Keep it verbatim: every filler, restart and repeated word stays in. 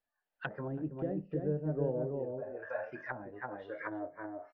Ac am o'i ugain llyfr ar ôl i'r ferch i cael cael a